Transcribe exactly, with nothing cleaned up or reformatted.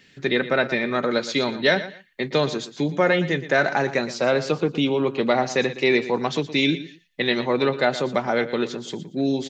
anterior para tener una relación, ¿ya? Entonces, tú para intentar alcanzar ese objetivo, lo que vas a hacer es que de forma sutil, en el mejor de los casos, vas a ver cuáles son sus gustos,